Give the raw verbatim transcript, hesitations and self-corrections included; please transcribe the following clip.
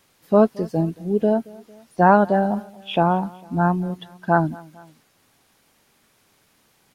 folgte sein Bruder Sardar Shah Mahmud Khan.